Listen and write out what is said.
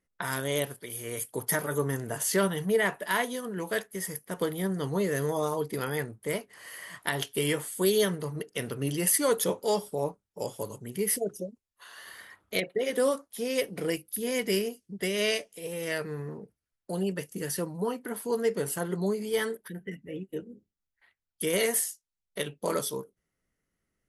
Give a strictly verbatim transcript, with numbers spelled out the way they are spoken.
A ver, eh, escuchar recomendaciones. Mira, hay un lugar que se está poniendo muy de moda últimamente, al que yo fui en, dos- en dos mil dieciocho, ojo, ojo, dos mil dieciocho, eh, pero que requiere de em, una investigación muy profunda y pensarlo muy bien antes de ir, que es el Polo Sur.